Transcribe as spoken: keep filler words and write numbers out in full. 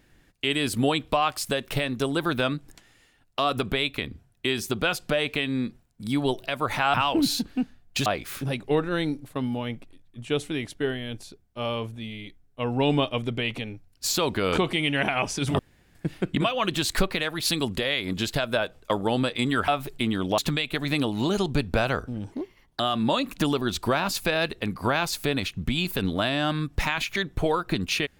It is Moinkbox that can deliver them. Uh, the bacon is the best bacon you will ever have. House, just life. Like ordering from Moink just for the experience of the aroma of the bacon. So good. Cooking in your house is worth. You might want to just cook it every single day and just have that aroma in your have in your life to make everything a little bit better. Mm-hmm. Uh, Moink delivers grass-fed and grass-finished beef and lamb, pastured pork and chicken.